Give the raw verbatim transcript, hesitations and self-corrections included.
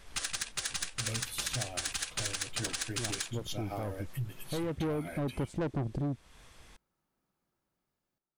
Ja, dat is een hey, heb je uit de flat nog drie